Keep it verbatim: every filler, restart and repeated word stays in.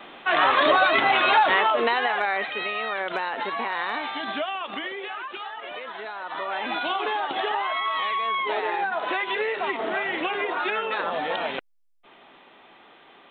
That's another varsity we're about to pass. Good job, B. Good job, boy. Slow down, John. There goes Brad. Take it easy. What are you doing?